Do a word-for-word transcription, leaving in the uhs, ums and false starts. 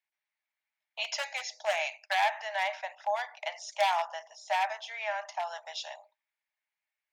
He took his plate, grabbed a knife and fork, and scowled at the savagery on television.